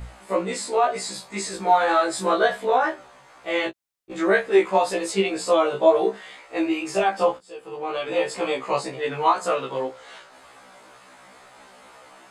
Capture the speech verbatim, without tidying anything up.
from this light, this is this is my uh, this is my left light, and directly across, and it's hitting the side of the bottle, and the exact opposite for the one over there. It's coming across and hitting the right side of the bottle.